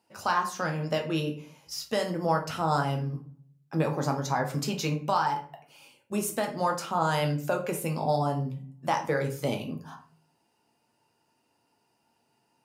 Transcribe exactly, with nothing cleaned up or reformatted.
classroom that we spend more time. I mean, of course, I'm retired from teaching, but we spent more time focusing on that very thing.